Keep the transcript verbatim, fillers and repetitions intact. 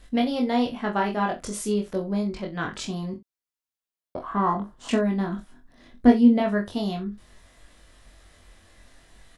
Many a night have I got up to see if the wind had not changed. It had, sure enough, but you never came.